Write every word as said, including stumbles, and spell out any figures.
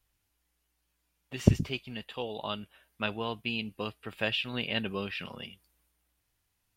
This is taking a toll on my well-being both professionally and emotionally.